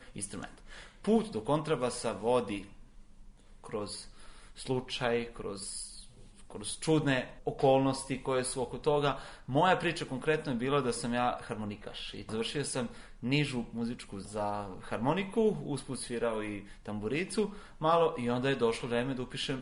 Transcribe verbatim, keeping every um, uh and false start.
instrument. Put do kontrabasa vodi kroz slučaj, kroz, kroz čudne okolnosti koje su oko toga. Moja priča konkretno je bila da sam ja harmonikaš i završio sam nižu muzičku za harmoniku, usput svirao i tamburicu malo i onda je došlo vreme da upišem